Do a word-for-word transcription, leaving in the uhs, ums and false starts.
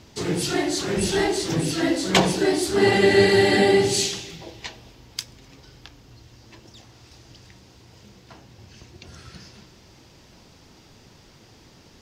Switch, switch, switch, switch, switch, switch, switch, switch.